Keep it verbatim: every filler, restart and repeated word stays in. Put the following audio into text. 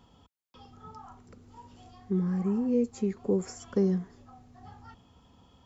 мария чайковская